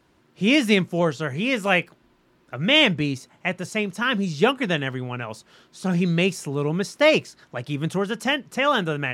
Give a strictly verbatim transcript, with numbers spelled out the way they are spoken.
he is the enforcer. He is like a man beast. At the same time, he's younger than everyone else. So he makes little mistakes, like even towards the ten- tail end of the match.